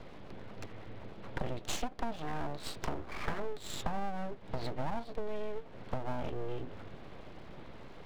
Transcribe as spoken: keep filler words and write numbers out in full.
Включи, пожалуйста, Хан Соло, Звездные войны.